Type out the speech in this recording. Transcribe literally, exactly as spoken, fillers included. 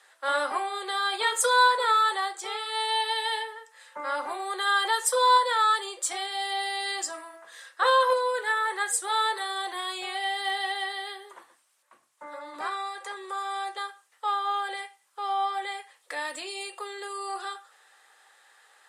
啊呼那呀做那那杰，啊呼那那做那你切中，啊呼那那做那那耶，玛达玛达，ole ole，嘎滴咕噜哈。